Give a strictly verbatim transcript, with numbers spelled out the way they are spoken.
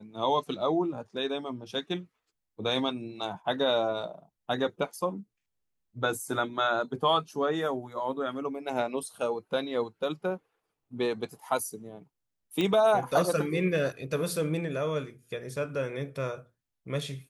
ان هو في الاول هتلاقي دايما مشاكل، ودايما حاجه حاجه بتحصل. بس لما بتقعد شويه ويقعدوا يعملوا منها نسخه والتانيه والتالته ب- بتتحسن يعني. في بقى انت حاجه اصلا تانيه. مين انت اصلا مين الاول كان يصدق ان انت ماشي